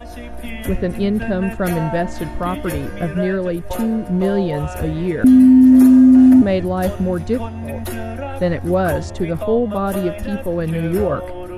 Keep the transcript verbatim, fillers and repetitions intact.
with an income from invested property of nearly two million dollars a year, made life more difficult than it was to the whole body of people in New York